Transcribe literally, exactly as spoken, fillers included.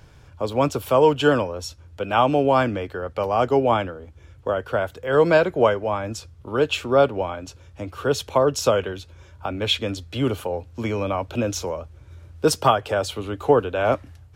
I was once a fellow journalist, but now I'm a winemaker at Belago Winery, where I craft aromatic white wines, rich red wines, and crisp hard ciders on Michigan's beautiful Leelanau Peninsula. This podcast was recorded at